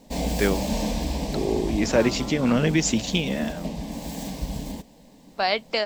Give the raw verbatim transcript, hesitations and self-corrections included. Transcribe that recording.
हो, तो ये सारी चीजें उन्होंने भी सीखी हैं। बट